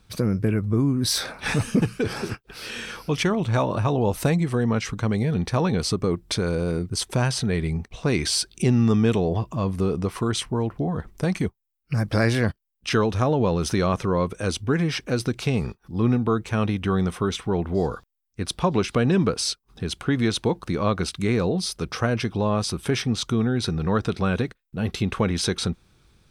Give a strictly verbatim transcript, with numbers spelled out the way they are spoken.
Some bit of booze. Well, Gerald Hallowell, thank you very much for coming in and telling us about uh, this fascinating place in the middle of the, the First World War. Thank you. My pleasure. Gerald Hallowell is the author of As British as the King, Lunenburg County During the First World War. It's published by Nimbus. His previous book, The August Gales, The Tragic Loss of Fishing Schooners in the North Atlantic, nineteen twenty-six and